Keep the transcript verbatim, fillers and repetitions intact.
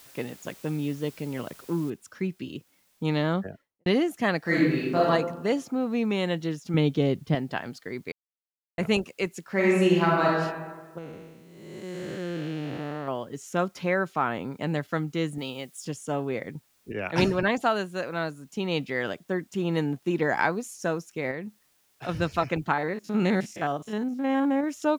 and it's like the music and you're like, ooh, it's creepy, you know? Yeah. It is kind of creepy, but like this movie manages to make it ten times creepy. I think it's crazy how much is so terrifying, and they're from Disney. It's just so weird. Yeah. I mean, when I saw this when I was a teenager, like thirteen in the theater, I was so scared of the fucking pirates when they were skeletons, man. They were so